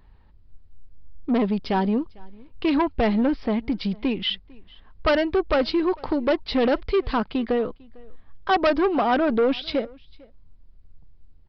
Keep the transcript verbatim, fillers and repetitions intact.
મેં વિચાર્યું કે હું પહેલો સેટ જીતીશ, પરંતુ પછી હું ખૂબ જ ઝડપથી થાકી ગયો. આ બધો મારો દોષ છે.